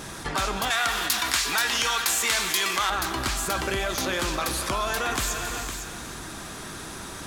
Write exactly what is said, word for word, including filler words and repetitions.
Бармен нальет всем вина, забрежен морской раз.